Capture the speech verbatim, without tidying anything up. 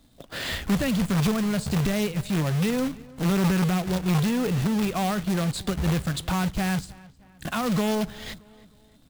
We thank you for joining us today. If you are new, a little bit about what we do and who we are here on Split the Difference podcast. Our goal